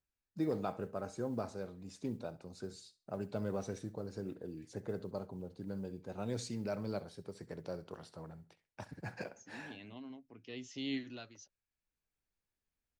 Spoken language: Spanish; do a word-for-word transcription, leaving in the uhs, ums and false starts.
Digo, la preparación va a ser distinta, entonces ahorita me vas a decir cuál es el, el secreto para convertirlo en mediterráneo sin darme la receta secreta de tu restaurante. Sí, no, no, no, porque ahí sí la